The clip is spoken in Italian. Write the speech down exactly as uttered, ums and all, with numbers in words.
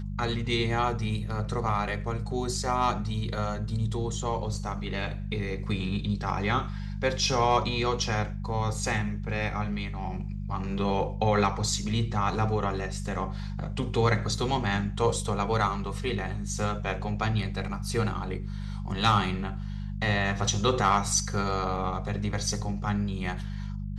all'idea di eh, trovare qualcosa di eh, dignitoso o stabile eh, qui in Italia, perciò io cerco sempre, almeno quando ho la possibilità, lavoro all'estero. Eh, tuttora in questo momento sto lavorando freelance per compagnie internazionali online, eh, facendo task eh, per diverse compagnie.